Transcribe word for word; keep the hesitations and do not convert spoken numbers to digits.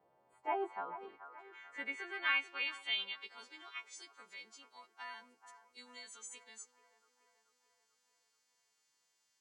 Stay healthy. So this is a nice way of saying it, because we're not actually preventing um, illness or sickness.